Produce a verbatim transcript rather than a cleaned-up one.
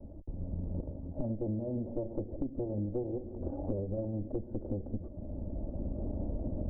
and the names of the people involved were very difficult to